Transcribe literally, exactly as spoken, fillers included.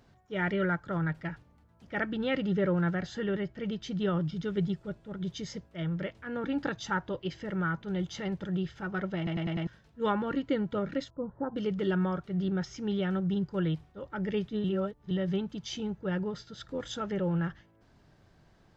Diario La Cronaca. I carabinieri di Verona verso le ore tredici di oggi, giovedì quattordici settembre, hanno rintracciato e fermato nel centro di Favarese l'uomo ritenuto responsabile della morte di Massimiliano Bincoletto, aggredito il venticinque agosto scorso a Verona